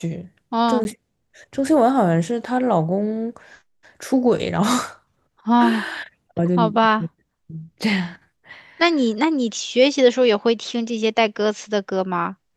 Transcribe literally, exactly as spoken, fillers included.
哦周秀文好像是她老公出轨，然后哦，然后就好吧。这样。那你那你学习的时候也会听这些带歌词的歌吗？